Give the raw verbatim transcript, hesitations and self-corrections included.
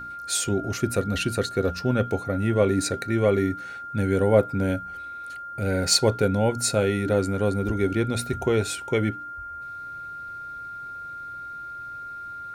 su u švicar, na švicarske račune pohranjivali i sakrivali nevjerovatne e, svote novca i razne razne druge vrijednosti koje, koje bi